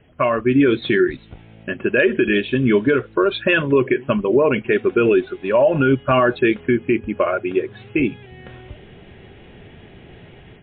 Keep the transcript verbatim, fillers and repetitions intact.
Power video series. In today's edition, you'll get a first-hand look at some of the welding capabilities of the all-new PowerTig two fifty-five E X T.